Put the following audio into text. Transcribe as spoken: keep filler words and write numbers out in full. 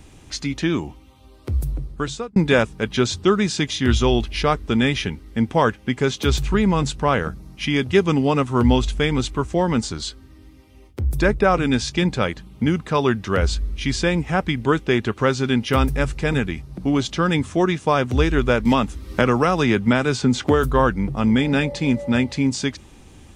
sixty-two. Her sudden death at just thirty-six years old shocked the nation, in part because just three months prior, she had given one of her most famous performances. Decked out in a skin-tight, nude-colored dress, she sang Happy Birthday to President John F. Kennedy, who was turning forty-five later that month, at a rally at Madison Square Garden on May nineteenth, nineteen sixty.